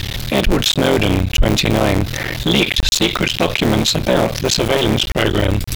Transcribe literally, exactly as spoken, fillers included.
Edward Snowden, twenty-nine, leaked secret documents about the surveillance program.